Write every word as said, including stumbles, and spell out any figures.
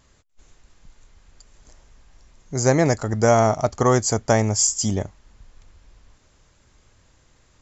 замена когда откроется тайна стиля